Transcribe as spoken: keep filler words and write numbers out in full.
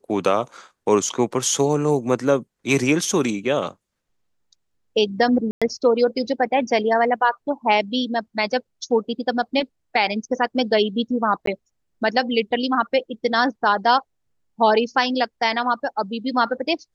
कूदा और उसके ऊपर सौ लोग, मतलब ये रियल स्टोरी है क्या? एकदम रियल स्टोरी। और तुझे पता है जलियांवाला बाग तो है भी। मैं मैं जब छोटी थी तब मैं अपने पेरेंट्स के साथ में गई भी थी वहां पे। मतलब लिटरली वहां पे इतना ज्यादा हॉरिफाइंग लगता है ना। वहां पे अभी भी वहां पे पता है